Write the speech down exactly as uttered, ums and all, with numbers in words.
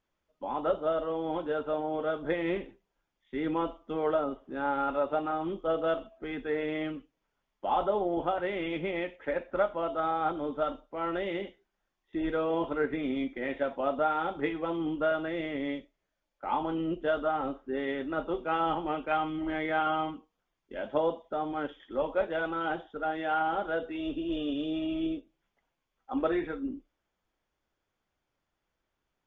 पादसरोजसौरभे श्रीमत्तुलस्यारसनं तदर्पिते पादौ हरेः क्षेत्रपदानुसर्पणे शिरो हृषीकेशपदाभिवन्दने कामञ्च दास्ये न तु कामकाम्यया यथोत्तमश्लोकजनाश्रया रतिः अंबरीषन्